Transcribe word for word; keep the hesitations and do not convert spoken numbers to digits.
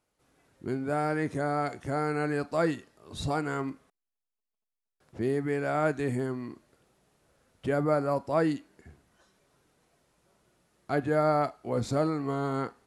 من ذلك كان لطي صنم في بلادهم جبل طي، أجا وسلمى